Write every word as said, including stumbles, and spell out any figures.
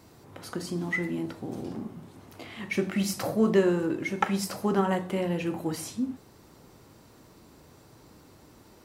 Parce que sinon je viens trop... Je puise trop, de... je puise trop dans la terre et je grossis.